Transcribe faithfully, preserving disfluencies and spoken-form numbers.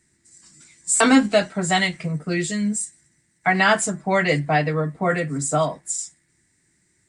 Some of the presented conclusions are not supported by the reported results.